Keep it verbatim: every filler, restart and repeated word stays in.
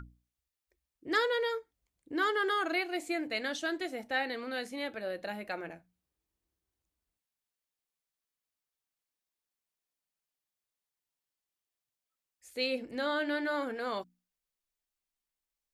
No, no, no. No, no, no, re reciente. No, yo antes estaba en el mundo del cine, pero detrás de cámara. Sí, no, no, no, no.